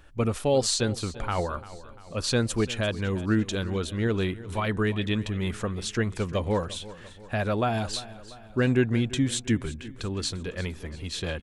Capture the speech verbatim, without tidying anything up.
but a false sense of power, a sense which had no root and was merely vibrated into me from the strength of the horse, had, alas, rendered me too stupid to listen to anything he said.